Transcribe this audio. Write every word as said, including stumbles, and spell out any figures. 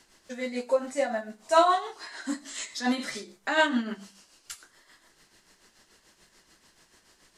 Je vais les compter en même temps. J'en ai pris un,